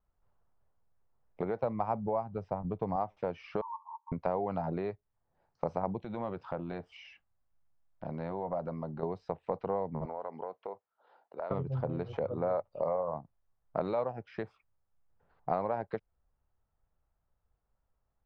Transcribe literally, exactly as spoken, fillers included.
لغاية أما حب واحدة صاحبته معاه في الشغل، متهون عليه. فصاحبته دي ما بتخلفش. يعني هو بعد ما اتجوزها بفترة من ورا مراته، لا ما برضه ما بتخلفش. لا بتخلفش. اه. قال لها روح اكشفي. انا رايح اكشف.